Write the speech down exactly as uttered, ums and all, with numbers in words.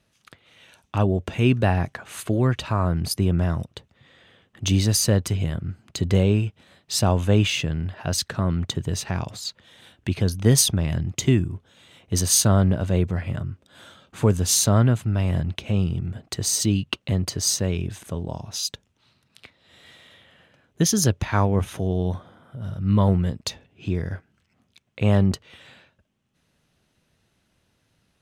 I will pay back four times the amount." Jesus said to him, "Today salvation has come to this house, because this man, too, is a son of Abraham. For the Son of Man came to seek and to save the lost." This is a powerful uh, moment here. And